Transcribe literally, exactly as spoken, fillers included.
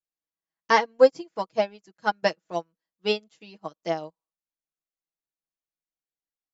I am waiting for Carrie to come back from Raintr Hotel